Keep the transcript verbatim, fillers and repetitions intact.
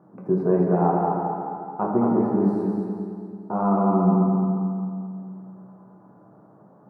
to say that I think this is um,